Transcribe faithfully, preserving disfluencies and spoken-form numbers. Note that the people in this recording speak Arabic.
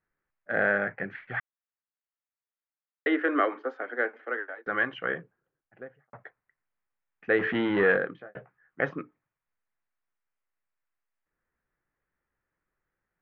آآ كان في ح أي فيلم أو مسلسل على فكرة تتفرّج عليه زمان شوية، هتلاقي في حبكة، هتلاقي في مش عارف باحس إن